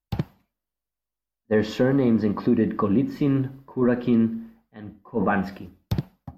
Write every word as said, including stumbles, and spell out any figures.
Their surnames included Golitsyn, Kurakin, and Khovansky.